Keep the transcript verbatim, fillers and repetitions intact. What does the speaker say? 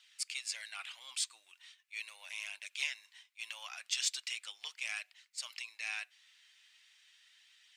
kids are not homeschooled, you know, and again, you know, uh, just to take a look at something that